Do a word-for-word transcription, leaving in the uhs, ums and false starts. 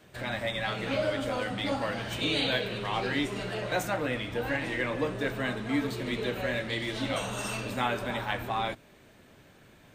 Kind of hanging out, getting to know each other, and being a part of a team, that camaraderie, that's not really any different. You're going to look different, the music's going to be different, and maybe, you know, there's not as many high fives.